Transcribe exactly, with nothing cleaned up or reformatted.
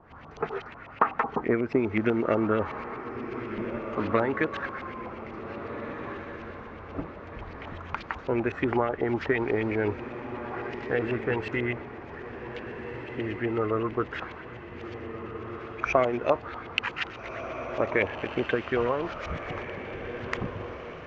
Everything hidden under a blanket. And this is my M ten engine. As you can see, he's been a little bit shined up. Okay, let me take you around.